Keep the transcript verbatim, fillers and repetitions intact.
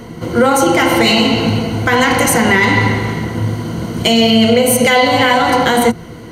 Rosy Café, pan artesanal, eh, mezcal legado